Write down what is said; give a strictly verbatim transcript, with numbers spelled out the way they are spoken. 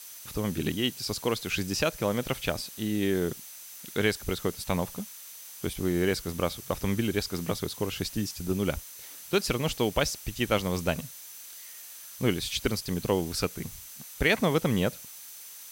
автомобиле едете со скоростью шестьдесят километров в час, и резко происходит остановка, то есть вы резко сбрасываете, автомобиль резко сбрасывает скорость шестьдесят до нуля, то это все равно, что упасть с пятиэтажного здания. Ну или с четырнадцатиметровой высоты. Приятного в этом нет.